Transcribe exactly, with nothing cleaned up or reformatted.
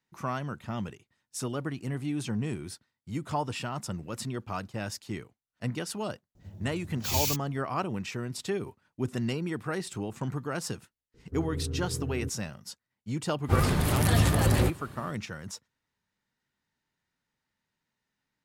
Crime or comedy, celebrity interviews or news, you call the shots on what's in your podcast queue. And guess what? Now you can call them on your auto insurance too, with the Name Your Price tool from Progressive. It works just the way it sounds. You tell Progressive how much you want to pay for car insurance,